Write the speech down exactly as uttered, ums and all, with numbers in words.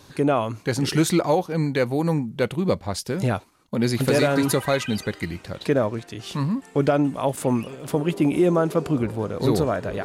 Genau. Dessen Schlüssel auch in der Wohnung da drüber passte. Ja. Und er sich versehentlich zur Falschen ins Bett gelegt hat. Genau, richtig. Mhm. Und dann auch vom, vom richtigen Ehemann verprügelt wurde so. Und so weiter, ja.